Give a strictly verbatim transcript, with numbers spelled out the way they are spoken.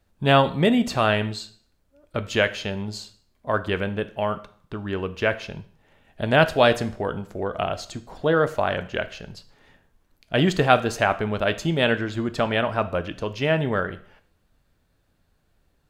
Now, many times objections are given that aren't the real objection. And that's why it's important for us to clarify objections. I used to have this happen with I T managers who would tell me I don't have budget till January.